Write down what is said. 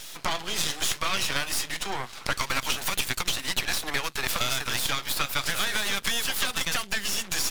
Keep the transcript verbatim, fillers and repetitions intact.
Pare-brise, je me suis barré, j'ai rien laissé du tout. D'accord, mais la prochaine fois tu fais comme je t'ai dit, tu laisses le numéro de téléphone de Cédric. Il va faire ça. Il va payer pour faire des cartes de visite de